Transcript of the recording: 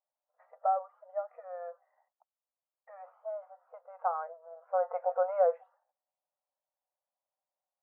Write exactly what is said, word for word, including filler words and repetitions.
c'est pas aussi bien que, que si c'était, enfin, ils s'en étaient cantonnés à juste